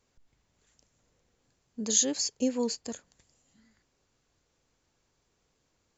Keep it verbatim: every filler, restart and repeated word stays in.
дживс и вустер